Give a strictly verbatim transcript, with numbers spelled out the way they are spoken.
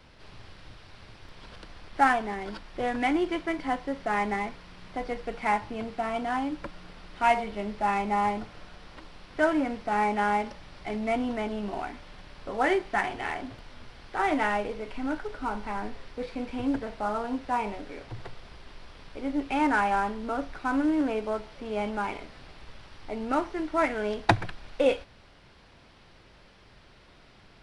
Cyanide. There are many different tests of cyanide, such as potassium cyanide, hydrogen cyanide, sodium cyanide, and many, many more. But what is cyanide? Cyanide is a chemical compound which contains the following cyano groups. It is an anion, most commonly labeled C N minus. And most importantly, it